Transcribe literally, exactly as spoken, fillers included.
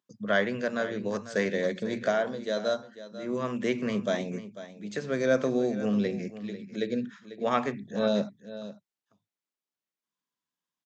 Riding करना भी बहुत सही रहेगा क्योंकि कार में ज़्यादा व्यू हम देख नहीं पाएँगे। बीचेस वगैरह तो वो घूम लेंगे ले लेकिन वहाँ के अ